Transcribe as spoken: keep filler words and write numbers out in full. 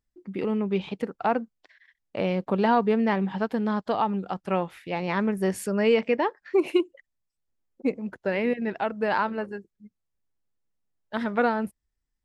بيقولوا انه بيحيط الارض آه، كلها، وبيمنع المحيطات انها تقع من الاطراف، يعني عامل زي الصينيه كده. مقتنعين ان الارض عامله زي عباره عن